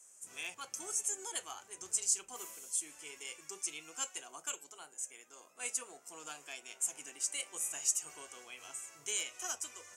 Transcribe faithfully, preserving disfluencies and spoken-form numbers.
ですね。まあ当日になれば、ね、どっちにしろパドックの中継でどっちにいるのかっていうのは分かることなんですけれど、まあ一応もうこの段階で先取りしてお伝えしておこうと思います。で、ただちょっと